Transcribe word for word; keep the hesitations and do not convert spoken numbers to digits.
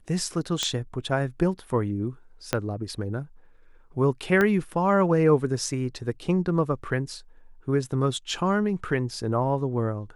"This little ship which I have built for you," said Labismena, "will carry you far away over the sea to the kingdom of a prince who is the most charming prince in all the world.